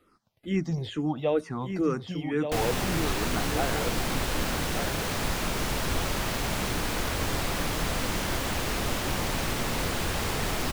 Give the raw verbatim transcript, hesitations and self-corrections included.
议定书要求各缔约国必须买单人。